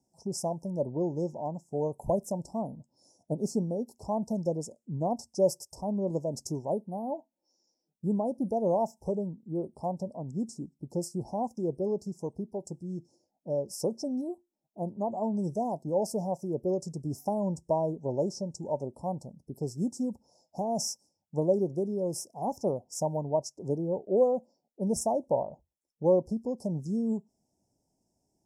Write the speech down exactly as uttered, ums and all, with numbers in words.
actually something that will live on for quite some time. And if you make content that is not just time relevant to right now, you might be better off putting your content on YouTube, because you have the ability for people to be uh, searching you. And not only that, you also have the ability to be found by relation to other content, because YouTube has related videos after someone watched the video or in the sidebar, where people can view